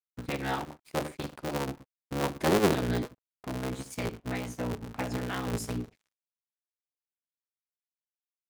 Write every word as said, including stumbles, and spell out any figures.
legal, que eu fico voltando, né? Como de ser mais ocasional, assim.